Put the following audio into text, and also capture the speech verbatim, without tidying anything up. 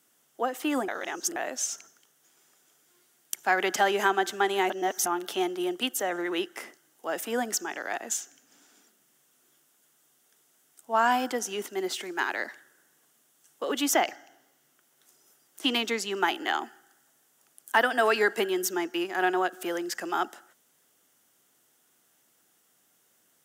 What feeling are guys? If I were to tell you how much money I nips on candy and pizza every week, what feelings might arise? Why does youth ministry matter? What would you say? Teenagers, you might know. I don't know what your opinions might be. I don't know what feelings come up.